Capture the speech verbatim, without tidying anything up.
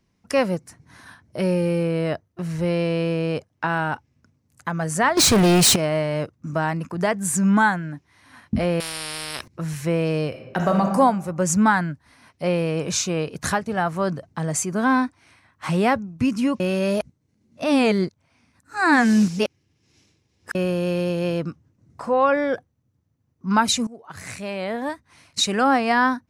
עוקבת. והמזל שלי שבנקודת זמן ובמקום ובזמן שהתחלתי לעבוד על הסדרה, היה בדיוק אל כל משהו אחר שלא היה